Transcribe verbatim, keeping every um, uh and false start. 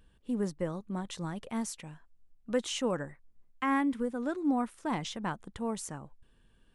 He was built much like Estra, but shorter, and with a little more flesh about the torso.